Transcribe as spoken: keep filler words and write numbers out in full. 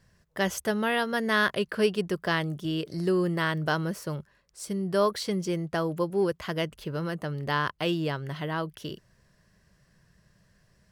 Customer ꯑꯃꯅ ꯑꯩꯈꯣꯏꯒꯤ ꯗꯨꯀꯥꯟꯒꯤ ꯂꯨ ꯅꯥꯟꯕ ꯑꯃꯁꯨꯡ ꯁꯤꯟꯗꯣꯛ ꯁꯤꯟꯖꯤꯟ ꯇꯧꯕꯕꯨ ꯊꯥꯒꯠꯈꯤꯕ ꯃꯇꯝꯗ ꯑꯩ ꯌꯥꯝꯅ ꯍꯔꯥꯎꯈꯤ ꯫